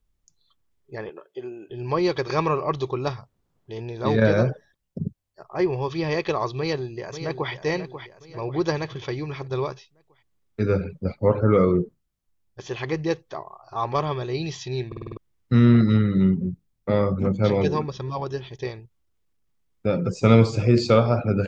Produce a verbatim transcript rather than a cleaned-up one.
يعني ال- الميه كانت غامره الارض كلها، لان لو كده. ياه. ايوه، هو في هياكل عظميه لاسماك وحيتان موجوده هناك في الفيوم لحد دلوقتي. ايه ده ده حوار حلو قوي. بس الحاجات ديت اعمارها ملايين السنين، امم امم اه انا فاهم عشان كده قصدك. هم سموها وادي الحيتان. لا بس انا مستحيل الصراحه احنا